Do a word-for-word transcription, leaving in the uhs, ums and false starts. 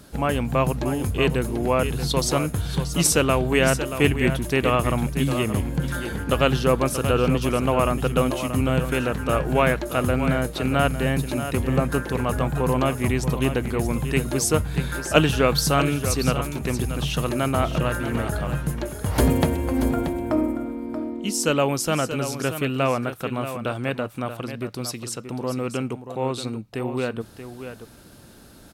Mayam Bardou Edeg Wad Sosan Isala Wead Felbetu Tedragram Iyemi Dagal Joban Sadadon Jula Nawaranta Down Chiduna Felerta Wayat Kalana China Den Tebulanta Tornatan Coronavirus Rida Gawon Tegbisa Al Job San Sinaraftu Temjit Shagalnana Rabi Maker Isala wansana tnazgra fi Allah wa naktarna fi dahmedat na farz betun sigi satmron wadon do cause te wead